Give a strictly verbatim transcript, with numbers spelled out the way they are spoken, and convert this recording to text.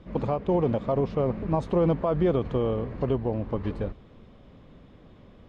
Подготовлены, хороший настрой на победу, то по-любому победят.